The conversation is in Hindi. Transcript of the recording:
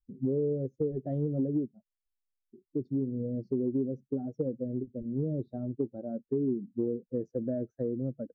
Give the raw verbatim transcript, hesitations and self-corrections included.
वो ऐसे टाइम अलग ही था। कुछ भी नहीं है, सुबह की बस क्लासें अटेंड करनी है, शाम को घर आते ही वो ऐसे बैक साइड में पढ़ते